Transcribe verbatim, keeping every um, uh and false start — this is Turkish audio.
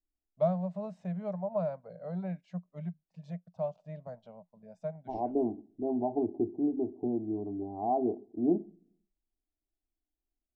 Ben waffle'ı seviyorum ama yani böyle öyle çok ölüp gidecek bir tatlı değil bence waffle ya. Sen ne Abi düşünüyorsun? ben waffle kesinlikle sevmiyorum ya abi. Niye?